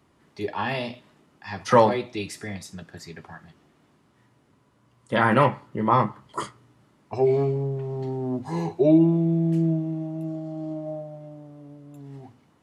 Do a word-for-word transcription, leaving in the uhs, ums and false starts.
Dude, I have Troll. quite the experience in the pussy department. Yeah, I know. Your mom. Oh. Oh.